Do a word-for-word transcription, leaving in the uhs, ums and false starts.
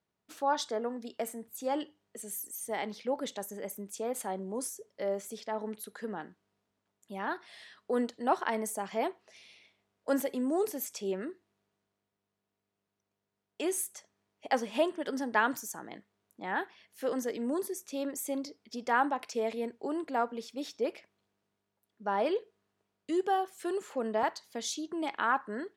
Vorstellung, wie essentiell, es ist, es ist ja eigentlich logisch, dass es essentiell sein muss, äh, sich darum zu kümmern. Ja? Und noch eine Sache, unser Immunsystem ist, also hängt mit unserem Darm zusammen. Ja? Für unser Immunsystem sind die Darmbakterien unglaublich wichtig, weil über fünfhundert verschiedene Arten